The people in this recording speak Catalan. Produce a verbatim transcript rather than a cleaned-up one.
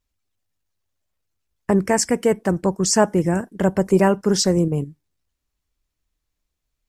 En cas que aquest tampoc ho sàpiga, repetirà el procediment.